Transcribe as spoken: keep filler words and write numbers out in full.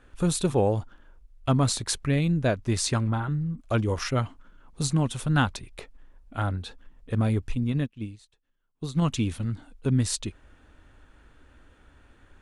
First of all, I must explain that this young man, Alyosha, was not a fanatic, and, in my opinion at least, was not even a mystic.